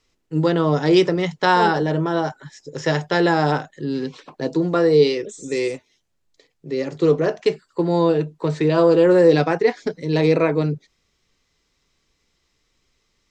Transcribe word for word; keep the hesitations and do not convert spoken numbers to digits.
Bueno, ahí también está la Bueno, armada, o sea, está la, el- la tumba de, pues, de, de Arturo Prat, que es como el- considerado el héroe de la patria en la guerra con...